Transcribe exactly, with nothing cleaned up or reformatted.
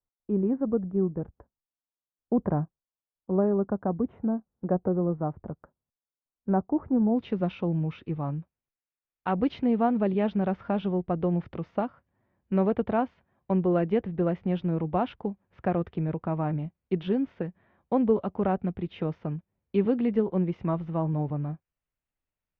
Элизабет Гилберт. Утро. Лейла, как обычно, готовила завтрак. На кухню молча зашел муж Иван. Обычно Иван вальяжно расхаживал по дому в трусах, но в этот раз он был одет в белоснежную рубашку с короткими рукавами и джинсы, он был аккуратно причесан, и выглядел он весьма взволнованно.